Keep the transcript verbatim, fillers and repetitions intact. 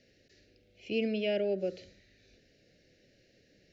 фильм я робот